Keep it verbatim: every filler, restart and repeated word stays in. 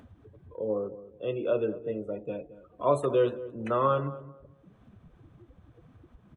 or any other things like that. Also, there's non